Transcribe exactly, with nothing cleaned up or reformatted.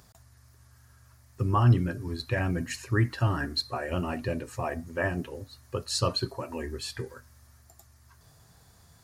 The monument was damaged three times by unidentified vandals but subsequently restored.